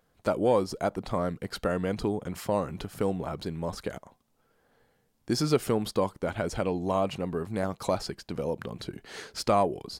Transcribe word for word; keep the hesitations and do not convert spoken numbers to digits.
that was, at the time, experimental and foreign to film labs in Moscow. This is a film stock that has had a large number of now classics developed onto. Star Wars,